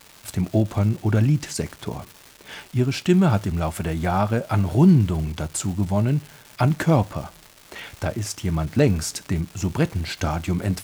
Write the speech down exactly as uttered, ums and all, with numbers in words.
auf dem Opern- oder Liedsektor. Ihre Stimme hat im Laufe der Jahre an Rundung dazu gewonnen, an Körper. Da ist jemand längst dem Soubrettenstadium entwachsen,